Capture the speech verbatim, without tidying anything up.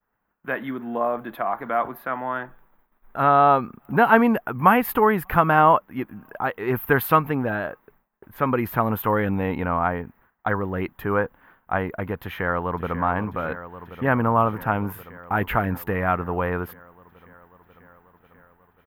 that you would love to talk about with someone? Um, no, I mean, my stories come out, I, if there's something that somebody's telling a story and they, you know, I, I relate to it, I, I get to share a little bit of mine, but yeah, I mean, a lot of the times I try and stay out of the way of this